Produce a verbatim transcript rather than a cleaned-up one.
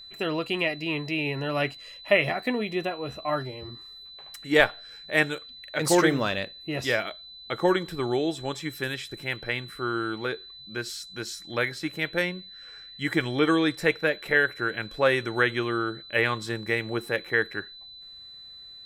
they're looking at D and D and they're like, hey, how can we do that with our game? Yeah, and, and streamline it. Yes. Yeah, according to the rules, once you finish the campaign for li- this this legacy campaign, you can literally take that character and play the regular Aeon's End game with that character.